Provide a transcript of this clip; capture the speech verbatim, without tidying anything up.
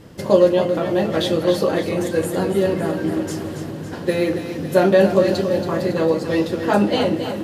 colonial government, but she was also against the Zambian government, the Zambian political party that was going to come in.